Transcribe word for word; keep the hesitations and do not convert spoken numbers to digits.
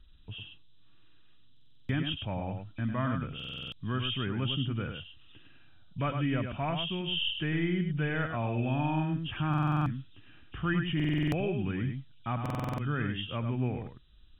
against Paul and Barnabas. Verse three, listen to this. But the apostles stayed there a long time, preaching boldly about the grace of the Lord.